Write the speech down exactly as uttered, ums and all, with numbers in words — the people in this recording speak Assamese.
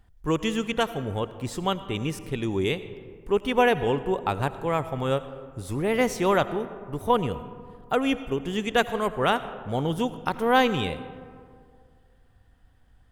প্ৰতিযোগিতাসমূহত কিছুমান টেনিছ খেলুৱৈয়ে প্ৰতিবাৰে বলটো আঘাত কৰাৰ সময়ত জোৰেৰে চিঞৰাটো দূষণীয় আৰু ই প্ৰতিযোগিতাখনৰ পৰা মনোযোগ আঁতৰাই নিয়ে।